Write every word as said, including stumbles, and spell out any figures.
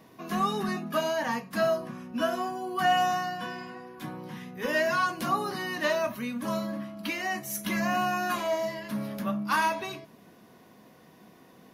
Know it, but I go nowhere. Yeah, I know that everyone gets scared, but I be